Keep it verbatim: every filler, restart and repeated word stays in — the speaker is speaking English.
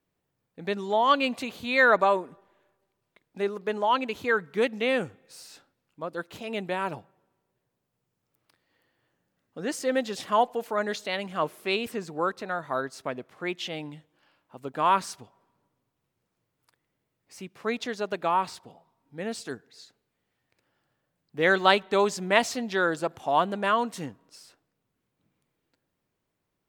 They've been longing to hear about, they've been longing to hear good news about their king in battle. Well, this image is helpful for understanding how faith is worked in our hearts by the preaching of the gospel. See, preachers of the gospel, ministers, they're like those messengers upon the mountains.